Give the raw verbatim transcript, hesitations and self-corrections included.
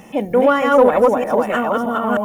เห็นด้วยสวยสวยสวยเอา